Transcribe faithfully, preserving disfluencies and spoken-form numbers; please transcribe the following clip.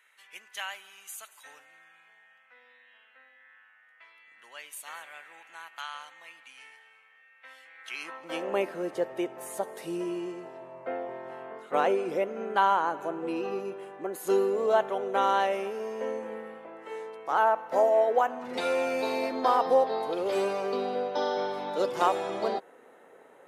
เห็นใจสักคนด้วยสารรูปหน้าตาไม่ดีจีบหญิงไม่เคยจะติดสักทีใครเห็นหน้าคนนี้มันเสือตรงไหนแต่พอวันนี้มาพบเธอเธอทำเหมือน